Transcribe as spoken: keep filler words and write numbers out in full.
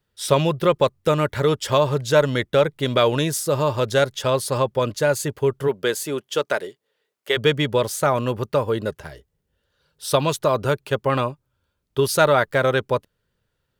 ସମୁଦ୍ର ପତ୍ତନଠାରୁ ଛଅ ହଜାର ମିଟର କିମ୍ବା ଉଣେଇଶ ଶହ ହଜାର ଛଅଶହ ପଞ୍ଚାଶି ଫୁଟ୍‌ରୁ ବେଶି ଉଚ୍ଚତାରେ କେବେ ବି ବର୍ଷା ଅନୁଭୂତ ହୋଇନଥାଏ । ସମସ୍ତ ଅଧକ୍ଷେପଣ ତୁଷାର ଆକାରରେ ପ